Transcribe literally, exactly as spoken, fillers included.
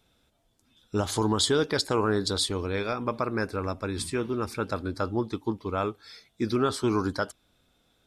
La formació d'aquesta organització grega va permetre l'aparició d'una fraternitat multicultural i d'una sororitat.